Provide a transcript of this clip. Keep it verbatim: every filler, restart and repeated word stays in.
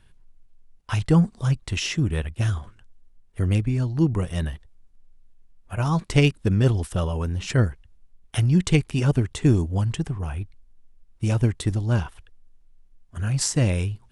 I don't like to shoot at a gown. There may be a lubra in it. But I'll take the middle fellow in the shirt, and you take the other two, one to the right, the other to the left. When I say